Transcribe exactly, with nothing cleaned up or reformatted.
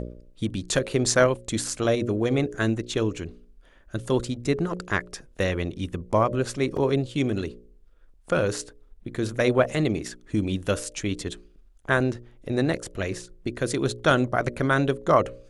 He betook himself to slay the women and the children, and thought he did not act therein either barbarously or inhumanly. First, because they were enemies whom he thus treated, and, in the next place, because it was done by the command of God,